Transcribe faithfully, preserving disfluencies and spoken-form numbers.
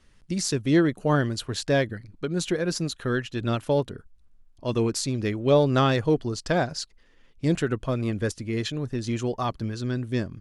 These severe requirements were staggering, but Mister Edison's courage did not falter. Although it seemed a well-nigh hopeless task, he entered upon the investigation with his usual optimism and vim.